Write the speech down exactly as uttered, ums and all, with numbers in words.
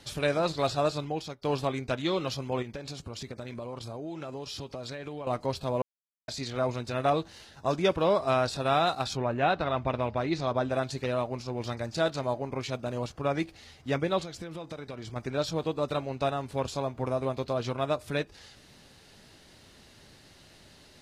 Fredes, glaçades en molts sectors de l'interior, no són molt intenses, però sí que tenim valors de un a dos sota zero, a la costa valors de sis graus en general. El dia, però, eh, serà assolellat a gran part del país. A la Vall d'Aran sí que hi ha alguns núvols enganxats, amb algun ruixat de neu esporàdic, i amb vent als extrems del territori. Es mantindrà sobretot la tramuntana amb força a l'Empordà durant tota la jornada, fred